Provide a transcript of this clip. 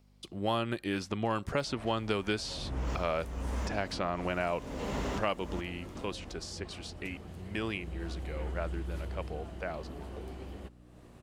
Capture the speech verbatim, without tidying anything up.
One is the more impressive one, though this uh, taxon went out probably closer to six or eight million years ago rather than a couple thousand.